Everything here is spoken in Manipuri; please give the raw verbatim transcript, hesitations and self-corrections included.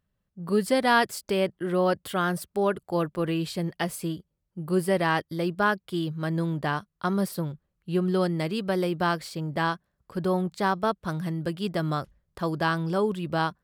Gujarat state road transport corporation ꯑꯁꯤ ꯒꯨꯖꯔꯥꯠ ꯂꯩꯕꯥꯛꯀꯤ ꯃꯅꯨꯡꯗ ꯑꯃꯁꯨꯡ ꯌꯨꯝꯂꯣꯟꯅꯔꯤꯕ ꯂꯩꯕꯥꯛꯁꯤꯡꯗ ꯈꯨꯗꯣꯡꯆꯥꯕ ꯐꯪꯍꯟꯕꯒꯤꯗꯃꯛ ꯊꯧꯗꯥꯡ ꯂꯧꯔꯤꯕ